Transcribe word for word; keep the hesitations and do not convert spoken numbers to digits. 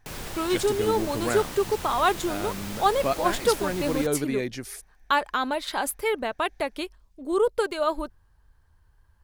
প্রয়োজনীয় মনোযোগটুকু পাওয়ার জন্য অনেক কষ্ট করতে হচ্ছিল, আর আমার স্বাস্থ্যের ব্যাপারটাকে গুরুত্ব দেওয়া হচ্ছে।